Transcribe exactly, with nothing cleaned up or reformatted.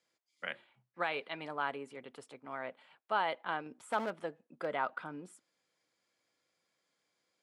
Right. Right. I mean, a lot easier to just ignore it. But um, some of the good outcomes